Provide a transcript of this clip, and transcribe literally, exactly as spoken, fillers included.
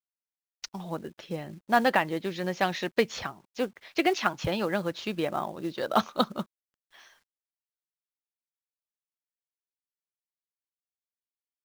哦，我的天，那那感觉就真的像是被抢就这跟抢钱有任何区别吗？我就觉得。